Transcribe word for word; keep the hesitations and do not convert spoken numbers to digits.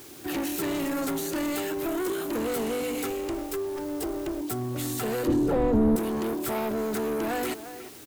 Can feel them slip away. You said it all and you're probably right.